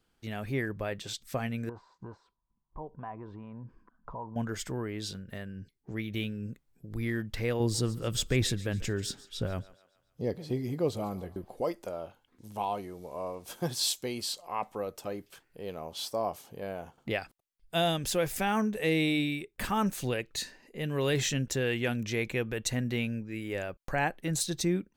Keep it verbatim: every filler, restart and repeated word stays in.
you know, here by just finding this, this pulp magazine called Wonder Stories and, and reading weird tales of, of space adventures. So yeah, because he, he goes on to do quite the volume of space opera type, you know, stuff. Yeah. Yeah. Um, so I found a conflict in relation to young Jacob attending the uh, Pratt Institute